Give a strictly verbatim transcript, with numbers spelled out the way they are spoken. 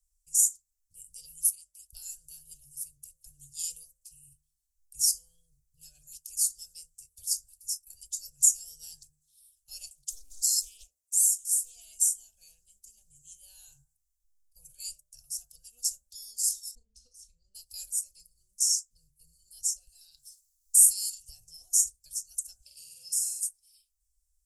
de, de las diferentes bandas, de los diferentes pandilleros que, que son, la verdad es que sumamente personas que han hecho demasiado daño. Ahora, yo no sé si sea esa realmente la medida correcta, o sea, ponerlos a todos juntos en una cárcel, en, un, en una sola celda, ¿no? Personas tan peligrosas.